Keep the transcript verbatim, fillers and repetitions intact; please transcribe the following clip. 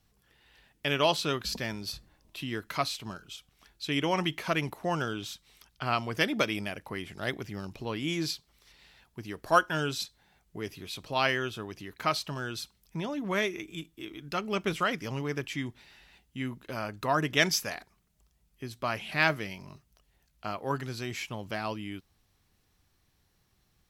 And it also extends to your customers. So you don't want to be cutting corners um, with anybody in that equation, right? With your employees, with your partners, with your suppliers, or with your customers. And the only way, Doug Lip is right, the only way that you you uh, guard against that is by having uh, organizational values.